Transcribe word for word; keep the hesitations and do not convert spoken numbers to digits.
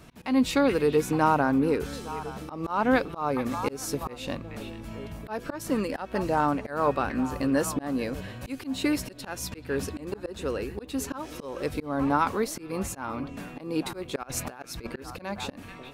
and ensure that it is not on mute. A moderate volume is sufficient. By pressing the up and down arrow buttons in this menu, you can choose to test speakers individually, which is helpful if you are not receiving sound and need to adjust that speaker's connection.